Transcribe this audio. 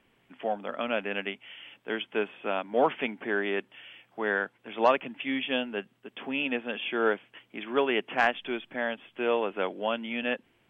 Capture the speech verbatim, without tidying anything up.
form their own identity. There's this uh, morphing period where there's a lot of confusion. The, the tween isn't sure if he's really attached to his parents still as a one unit,